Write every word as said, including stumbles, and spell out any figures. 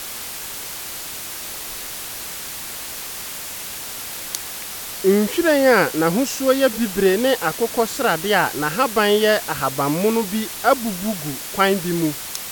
Nhwiren a n'ahosuo yɛ bibire ne akokɔ srade a n'ahaban yɛ ahabammono bi abubugu kwan bi mu.